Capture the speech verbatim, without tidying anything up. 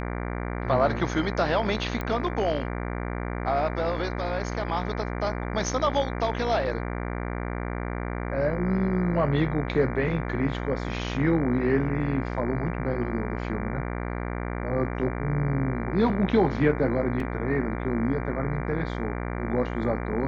Falaram que o filme tá realmente ficando bom. Ah, pelo menos parece que a Marvel tá, tá começando a voltar ao que ela era. É, um amigo que é bem crítico assistiu e ele falou muito bem do, do filme, né? Eu tô com... E o que eu vi até agora de trailer, o que eu li até agora me interessou. Eu gosto dos atores,